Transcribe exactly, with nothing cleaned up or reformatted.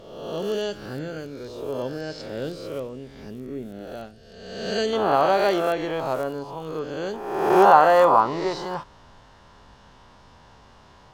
너무나 당연한 것이고 너무나 자연스러운 간구입니다. 하나님 나라가 임하기를 바라는 성도들은 그 나라의 왕 되신